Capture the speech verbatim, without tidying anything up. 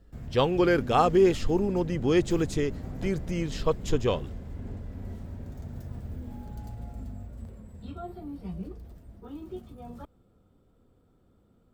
জঙ্গলের গা বেয়ে সরু নদী বয়ে চলেছে তিরতির স্বচ্ছ জল।